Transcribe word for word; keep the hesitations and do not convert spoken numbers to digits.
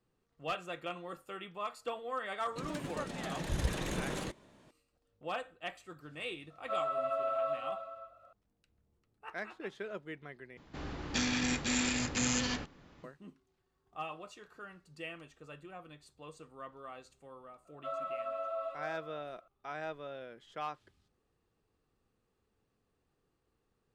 What? Is that gun worth thirty bucks? Don't worry, I got room for it now. What? Extra grenade? I got room for that now. Actually, I should upgrade my grenade. uh, what's your current damage? Because I do have an explosive rubberized for uh, forty-two damage. I have a, I have a shock.